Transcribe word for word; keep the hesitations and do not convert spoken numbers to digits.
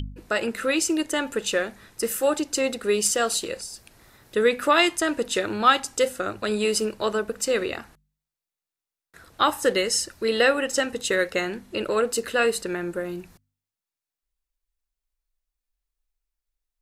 by increasing the temperature to forty-two degrees Celsius. The required temperature might differ when using other bacteria. After this, we lower the temperature again in order to close the membrane.